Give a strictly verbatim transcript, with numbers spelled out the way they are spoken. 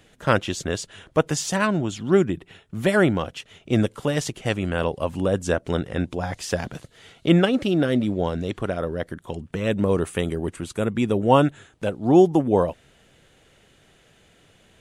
consciousness, but the sound was rooted very much in the classic heavy metal of Led Zeppelin and Black Sabbath. In nineteen ninety-one, they put out a record called Badmotorfinger, which was going to be the one that ruled the world.